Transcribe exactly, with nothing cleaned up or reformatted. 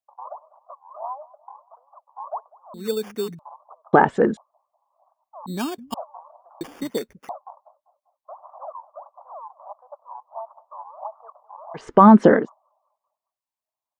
Really good classes. Not specific. Sponsors.